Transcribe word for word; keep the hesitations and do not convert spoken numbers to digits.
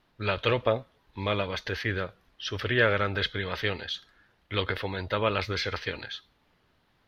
La tropa, mal abastecida, sufría grandes privaciones, lo que fomentaba las deserciones.